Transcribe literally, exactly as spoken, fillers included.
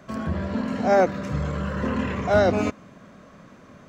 Up. Up.